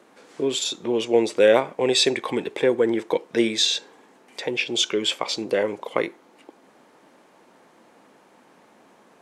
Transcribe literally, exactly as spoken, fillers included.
those those ones there only seem to come into play when you've got these tension screws fastened down quite